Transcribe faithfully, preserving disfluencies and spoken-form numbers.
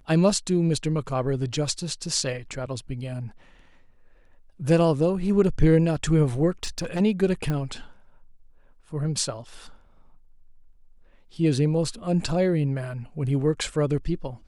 "I must do Mister Micawber the justice to say," Traddles began, "that although he would appear not to have worked to any good account for himself, he is a most untiring man when he works for other people.